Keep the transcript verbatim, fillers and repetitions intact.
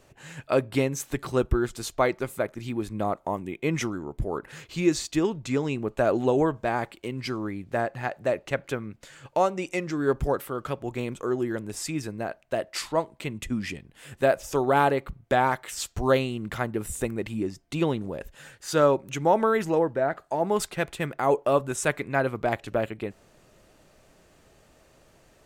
against the Clippers, despite the fact that he was not on the injury report. He is still dealing with that lower back injury that ha- that kept him on the injury report for a couple games earlier in the season, that, that trunk contusion, that thoracic back sprain kind of thing that he is dealing with. So Jamal Murray's lower back almost kept him out of the second night of a back-to-back against